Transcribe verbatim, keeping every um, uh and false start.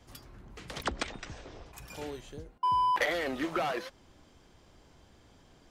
Holy shit. And you guys